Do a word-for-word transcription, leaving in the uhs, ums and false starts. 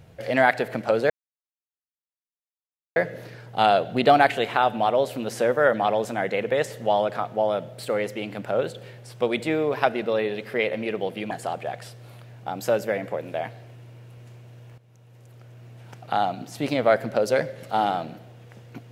interactive composer. Uh, we don't actually have models from the server or models in our database while a, while a story is being composed, but we do have the ability to create immutable viewMess objects. Um, so that's very important there. Um, speaking of our composer, um,